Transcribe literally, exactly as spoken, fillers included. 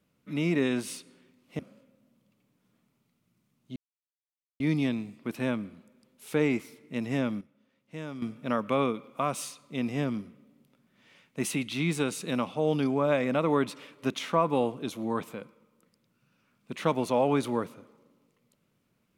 need is Him. Union with Him, faith in Him, Him in our boat, us in Him. They see Jesus in a whole new way. In other words, the trouble is worth it. The trouble is always worth it.